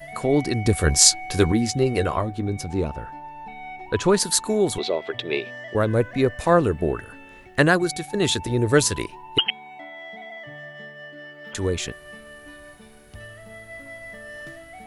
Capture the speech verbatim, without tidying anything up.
cold indifference to the reasoning and arguments of the other. A choice of schools was offered to me, where I might be a parlor boarder, and I was to finish at the university. Situation.